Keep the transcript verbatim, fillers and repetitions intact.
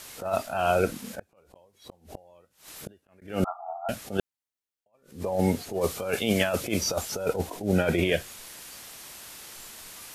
är ett företag som har liknande grunder som vi har. De står för inga tillsatser och onödighet.